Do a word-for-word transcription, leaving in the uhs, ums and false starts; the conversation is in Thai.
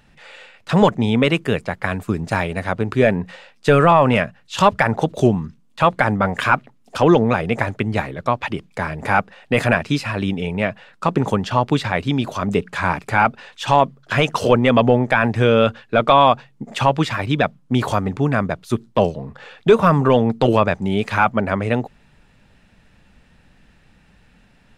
ทั้งหมดนี้ไม่ได้เกิดจากการฝืนใจนะครับเพื่อนๆเจอรัลเนี่ยชอบการควบคุมชอบการบังคับเขาหลงไหลในการเป็นใหญ่แล้วก็เผด็จการครับในขณะที่ชาลีนเองเนี่ยก็เป็นคนชอบผู้ชายที่มีความเด็ดขาดครับชอบให้คนเนี่ยมาบงการเธอแล้วก็ชอบผู้ชายที่แบบมีความเป็นผู้นำแบบสุดโต่งด้วยความลงตัวแบบนี้ครับมันทำให้ทั้ง